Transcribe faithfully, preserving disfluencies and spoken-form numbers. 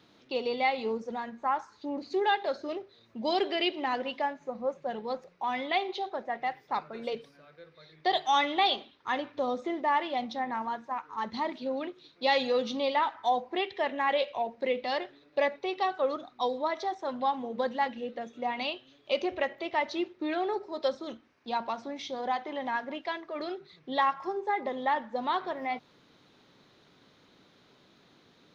केलेल्या योजनांचा सुडसुडाट असून गोरगरीब नागरिकांसह सर्वच ऑनलाईनच्या कचाट्यात सापडलेत. तर ऑनलाईन आणि तहसीलदार यांच्या नावाचा आधार घेऊन या योजनेला ऑपरेट करणारे ऑपरेटर प्रत्येकाकडून अव्वाच्या सव्वा मोबदला घेत असल्याने येथे प्रत्येकाची पिळवणूक होत असून यापासून शहरातील नागरिकांकडून लाखोंचा डल्ला जमा करण्यात